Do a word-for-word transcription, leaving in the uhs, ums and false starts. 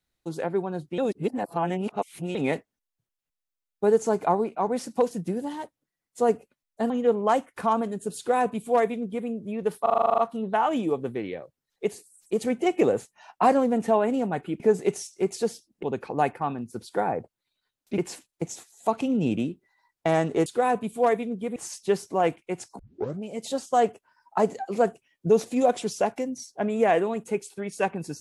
everyone is being it. But it's like, are we are we supposed to do that? It's like, I want you to like, comment, and subscribe before I've even given you the fucking value of the video. It's it's ridiculous. I don't even tell any of my people because it's it's just well to like, comment, and subscribe. It's it's fucking needy, and it's subscribe before I've even given. It's just like it's. I mean, it's just like I like those few extra seconds. I mean, yeah, it only takes three seconds to